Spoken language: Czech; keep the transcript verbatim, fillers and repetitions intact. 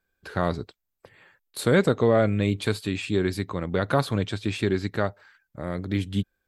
předcházet. Co je takové nejčastější riziko, nebo jaká jsou nejčastější rizika, když dítě